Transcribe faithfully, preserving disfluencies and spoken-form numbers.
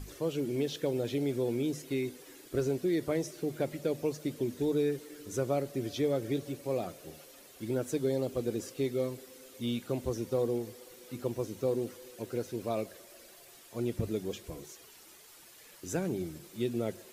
Tworzył i mieszkał na ziemi wołomińskiej, prezentuje Państwu kapitał polskiej kultury zawarty w dziełach wielkich Polaków, Ignacego Jana Paderewskiego i kompozytorów, i kompozytorów okresu walk o niepodległość Polski. Zanim jednak